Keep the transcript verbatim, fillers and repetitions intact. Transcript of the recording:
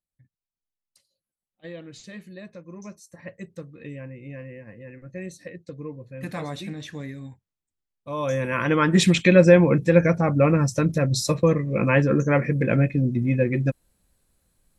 ايوه، انا شايف ان هي تجربه تستحق التج... يعني يعني يعني مكان يستحق التجربه، فاهم تتعب قصدي؟ عشانها شوية اه. اه يعني انا ما عنديش مشكله زي ما قلت لك اتعب لو انا هستمتع بالسفر. انا عايز اقول لك انا بحب الاماكن الجديده جدا.